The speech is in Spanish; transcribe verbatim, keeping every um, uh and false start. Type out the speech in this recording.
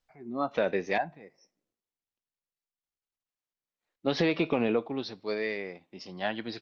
Ay, no, hasta desde antes. No se ve que con el Oculus se puede diseñar. Yo pensé